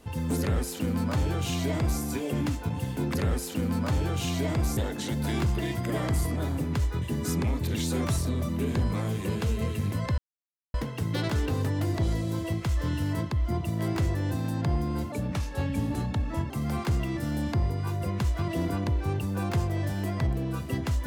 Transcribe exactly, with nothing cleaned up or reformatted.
Здравствуй, мое счастье, здравствуй, мое счастье. Как же ты прекрасно смотришься в себе моей.